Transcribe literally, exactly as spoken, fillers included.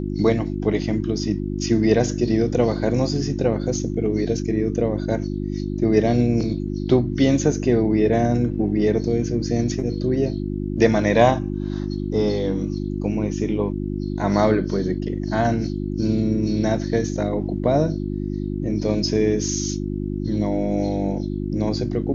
Bueno, por ejemplo, si, si hubieras querido trabajar, no sé si trabajaste, pero hubieras querido trabajar, te hubieran, ¿tú piensas que hubieran cubierto esa ausencia tuya de manera, eh, ¿cómo decirlo? Amable, pues de que, ah, Nadja está ocupada, entonces no, no se preocupe.